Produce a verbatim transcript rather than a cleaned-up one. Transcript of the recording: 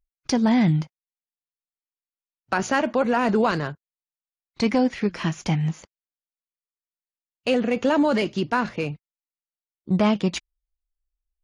To land. Pasar por la aduana. To go through customs. El reclamo de equipaje. Baggage.